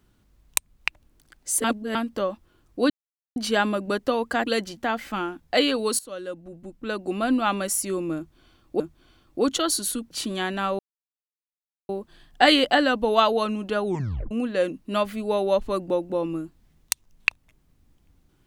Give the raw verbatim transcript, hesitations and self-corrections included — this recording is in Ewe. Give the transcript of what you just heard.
Se gbãtɔ, wodzi amegbetɔwo kple dzita faa eye wosɔ le bubu kple gomenoamesiwo me. Wotsɔ susu tsinya na wo eye ele be woawɔ nu ɖe wo ŋu le nɔviwɔwɔ ƒe gbɔgbɔ me.